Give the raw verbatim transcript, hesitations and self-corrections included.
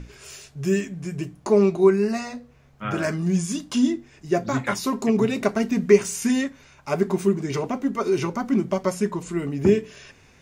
des, des, des Congolais ah. de la musique qui, il n'y a pas un seul Congolais qui n'a pas été bercé avec Koffi Olomide. J'aurais pas pu, j'aurais pas pu ne pas passer Koffi Olomide.